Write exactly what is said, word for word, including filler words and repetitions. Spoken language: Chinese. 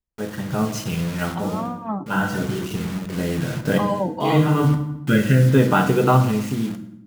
会弹钢琴，然后哦拉小提琴之类的。对，哦，因为他哇，们本身对把这个当成是一